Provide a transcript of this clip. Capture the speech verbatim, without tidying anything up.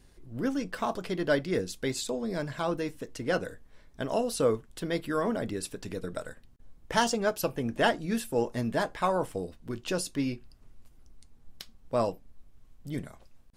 really complicated ideas based solely on how they fit together, and also to make your own ideas fit together better. Passing up something that useful and that powerful would just be, well, you know.